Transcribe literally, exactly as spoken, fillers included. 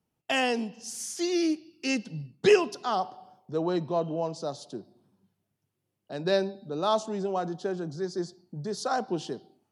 and see it built up the way God wants us to. And then the last reason why the church exists is discipleship.